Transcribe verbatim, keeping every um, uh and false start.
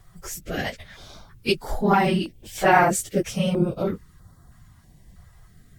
but it quite fast became a